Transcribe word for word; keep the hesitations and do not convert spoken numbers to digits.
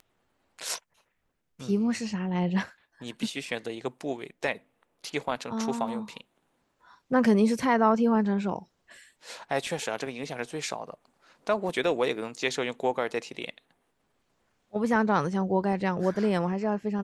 题目是嗯，啥来着？你必须选择一个部位代替换成厨房用哦，品。那肯定是菜刀替换成手。哎，确实啊，这个影响是最少的。但我觉得我也能接受用锅盖代替脸。我不想长得像锅盖这样，我的脸我还是要非常